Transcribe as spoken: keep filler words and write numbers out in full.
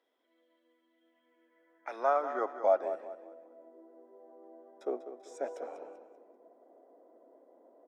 Allow your body to settle.